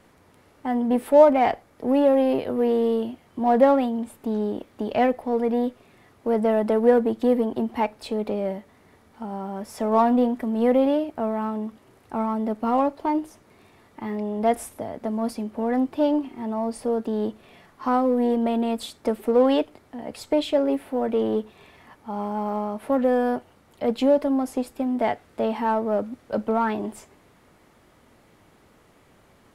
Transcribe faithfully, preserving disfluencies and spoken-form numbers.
And before that, we are remodeling the, the air quality, whether there will be giving impact to the uh, surrounding community around, around the power plants. And that's the, the most important thing. And also the how we manage the fluid, uh, especially for the uh, for the uh, geothermal system that they have uh, uh, brines.